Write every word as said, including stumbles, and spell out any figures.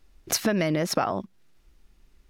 for men as well.